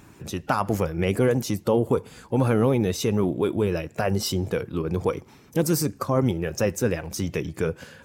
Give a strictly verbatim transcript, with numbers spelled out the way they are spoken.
其实大部分每个人其实都会，我们很容易呢陷入为未来担心的轮回。那这是 Carmy 呢在这两季的一个